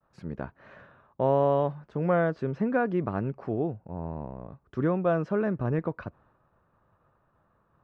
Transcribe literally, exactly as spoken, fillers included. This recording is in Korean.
좋습니다. 어, 정말 지금 생각이 많고, 어, 두려움 반 설렘 반일 것 같,